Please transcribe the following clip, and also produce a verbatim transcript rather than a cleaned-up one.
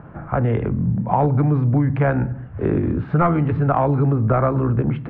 hani algımız buyken e, sınav öncesinde algımız daralır demiştik.